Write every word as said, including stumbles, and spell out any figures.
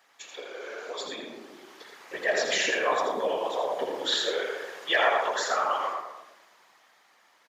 hozni. Ugye ez is azt gondolom az autóbusz járatok számára